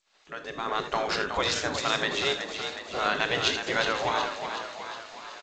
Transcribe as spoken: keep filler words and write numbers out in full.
Le débat maintenant, je le positionne sur la Belgique. Euh, la Belgique qui va devoir